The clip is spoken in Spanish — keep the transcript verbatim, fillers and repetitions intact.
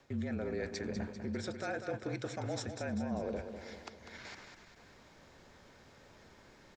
muy bien la realidad chilena. Y por eso está, está un poquito famosa, está de moda ahora.